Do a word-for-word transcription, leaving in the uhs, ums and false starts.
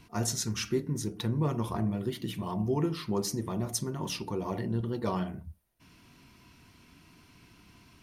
Als es im späten September noch einmal richtig warm wurde, schmolzen die Weihnachtsmänner aus Schokolade in den Regalen.